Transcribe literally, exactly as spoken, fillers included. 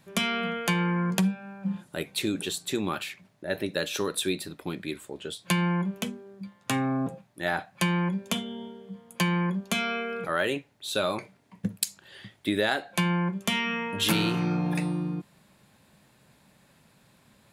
Like too, just too much. I think that's short, sweet, to the point, beautiful. Just, yeah. Alrighty, so do that. G.